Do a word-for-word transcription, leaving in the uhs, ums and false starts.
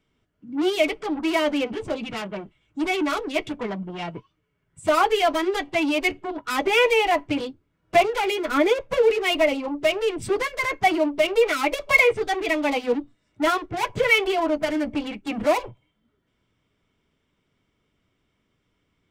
நீ எடுக்க முடியாது என்று சொல்கிறார்கள். இதை நாம் ஏற்றுக்கொள்ள முடியாது. சாதிய வன்மத்தை எதிர்க்கும் அதே நேரத்தில் பெண்களின் அனைத்து உரிமைகளையும், பெண்ணின் சுதந்திரத்தையும், பெண்ணின் அடிப்படை சுதந்திரங்களையும் நாம் போற்ற வேண்டிய ஒரு தருணத்தில் இருக்கின்றோம்.